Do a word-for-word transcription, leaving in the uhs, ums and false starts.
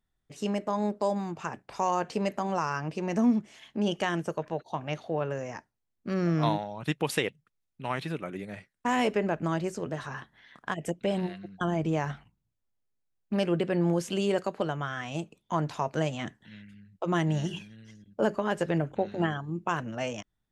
ที่ไม่ต้องต้มผัดทอดที่ไม่ต้องล้างที่ไม่ต้องมีการสกปรกของในครัวเลยอ่ะอืมอ๋อที่โปรเซสน้อยที่สุดเหรอหรือยังไงใช่เป็นแบบน้อยที่สุดเลยค่ะอาจจะอืเป็นอะมไรเดียไม่รู้ได้เป็นมูสลี่แล้วก็ผลไม้ออนท็อปอะไรเงี้ยอืมประมาณอืนี้มแล้วก็อาจจะเป็นแบบพอืวกมน้ำปั่นอะไรเงี้ย